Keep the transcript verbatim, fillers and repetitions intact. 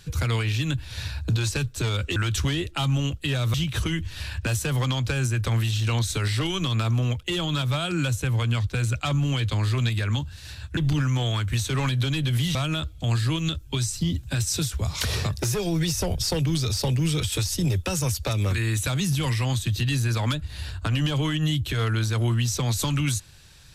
à l'origine de cette et le Toué, amont et aval. J-Cru, la Sèvre nantaise est en vigilance jaune en amont et en aval. La Sèvre niortaise amont est en jaune également. L'éboulement, et puis selon les données de Vigal, en jaune aussi ce soir. zéro huit cent cent douze cent douze, ceci n'est pas un spam. Les services d'urgence utilisent désormais un numéro unique, le zéro huit cent cent douze.